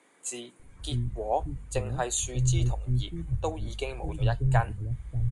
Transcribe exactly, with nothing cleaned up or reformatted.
字，結果淨係樹枝同葉都已經冇咗一根